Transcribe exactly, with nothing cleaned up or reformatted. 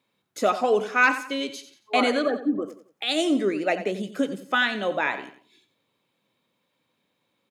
to hold hostage. Right. And it looked like he was angry, like that he couldn't find nobody.